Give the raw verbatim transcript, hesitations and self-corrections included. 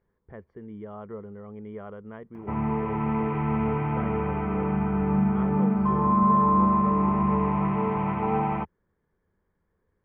pets in the yard running around in the yard at night. We want to